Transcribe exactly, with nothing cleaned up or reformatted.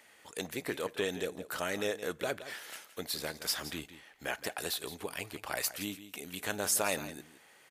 entwickelt, ob der in der Ukraine äh, bleibt. Und Sie sagen, das haben die Märkte alles irgendwo eingepreist. Wie, wie kann das sein?